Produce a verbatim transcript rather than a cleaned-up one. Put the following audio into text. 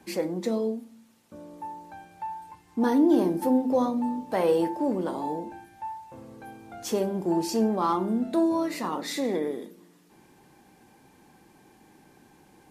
神州。满眼风光北固楼，千古兴亡多少事，